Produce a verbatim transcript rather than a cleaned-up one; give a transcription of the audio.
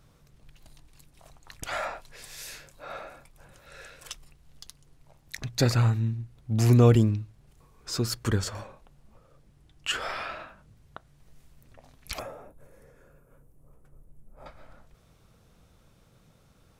짜잔, 문어링 소스 뿌려서 촤.